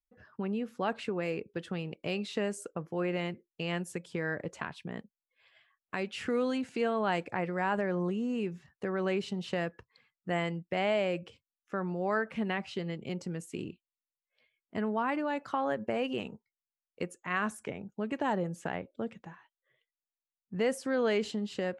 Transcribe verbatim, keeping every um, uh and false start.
when you fluctuate between anxious, avoidant, and secure attachment. I truly feel like I'd rather leave the relationship than beg for more connection and intimacy. And why do I call it begging? It's asking. Look at that insight. Look at that. This relationship